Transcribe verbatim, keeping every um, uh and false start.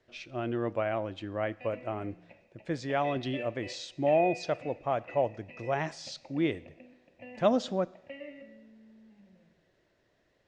uh, neurobiology, right? But on the physiology of a small cephalopod called the glass squid. Tell us what